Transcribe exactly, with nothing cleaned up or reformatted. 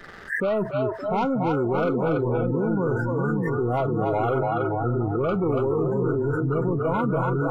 Thank you. Probably read over numerous things throughout your life, and read the words that just never dawned on you.